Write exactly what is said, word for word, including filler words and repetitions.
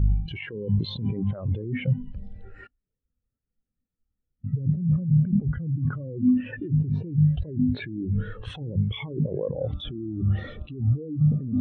to shore up the sinking foundation. Now, sometimes people come because it's a safe place to fall apart a little, to give voice and